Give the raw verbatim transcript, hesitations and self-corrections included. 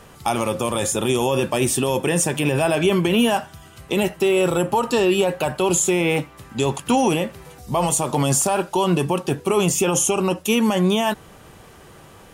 Álvaro Torres Río, voz de País Lobo Prensa, quien les da la bienvenida en este reporte de día catorce de octubre. Vamos a comenzar con Deportes Provincial Osorno, que mañana